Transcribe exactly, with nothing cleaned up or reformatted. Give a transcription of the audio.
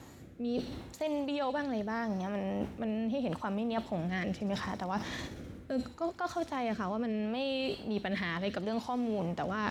มีเส้นเบี้ยวบ้างอะไรบ้างเงี้ยมันมันให้เห็นความไม่เนียบของงานใช่ไหมคะแต่ว่าเออก็ก็เข้าใจอะค่ะว่ามันไม่มีปัญหาอะไรกับเรื่องข้อมูลแต่ว่า